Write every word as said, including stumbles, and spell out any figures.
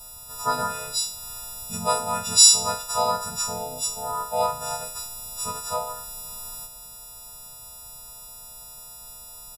For the maze, you might want to just select color controls or automatic for the color.